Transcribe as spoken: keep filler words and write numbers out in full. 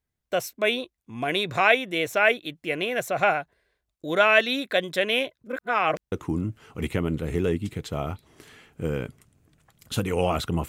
तस्मै मणिभाईदेसाई इत्यनेन सह उरालीकञ्चने kun, og det kan man da heller ikke i Katar. Så det overrasker mig